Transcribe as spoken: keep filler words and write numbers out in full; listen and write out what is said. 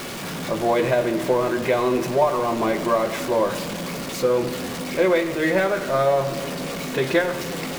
avoid having four hundred gallons of water on my garage floor. So anyway, there you have it. Uh, take care.